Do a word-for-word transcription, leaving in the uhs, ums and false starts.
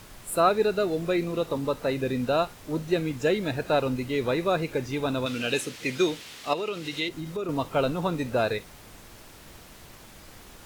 ಸಾವಿರದ ಒಂಬೈನೂರ ತೊಂಬತ್ತೈದರಿಂದ ಉದ್ಯಮಿ ಜೈ ಮೆಹ್ತಾರೊಂದಿಗೆ ವೈವಾಹಿಕ ಜೀವನವನ್ನು ನಡೆಸುತ್ತಿದ್ದು ಅವರೊಂದಿಗೆ ಇಬ್ಬರು ಮಕ್ಕಳನ್ನು ಹೊಂದಿದ್ದಾರೆ.